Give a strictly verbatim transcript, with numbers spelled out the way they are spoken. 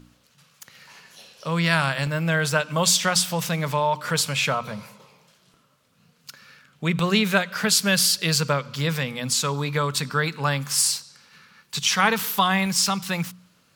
Oh yeah, and then there's that most stressful thing of all, Christmas shopping. We believe that Christmas is about giving, and so we go to great lengths to try to find something